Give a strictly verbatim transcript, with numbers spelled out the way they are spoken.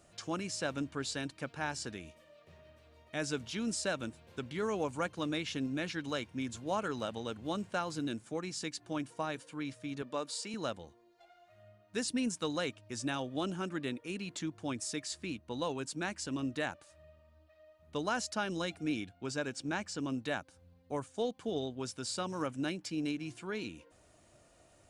twenty-seven percent capacity. As of June seventh, the Bureau of Reclamation measured Lake Mead's water level at one thousand forty-six point five three feet above sea level. This means the lake is now one hundred eighty-two point six feet below its maximum depth. The last time Lake Mead was at its maximum depth, or full pool, was the summer of nineteen eighty-three.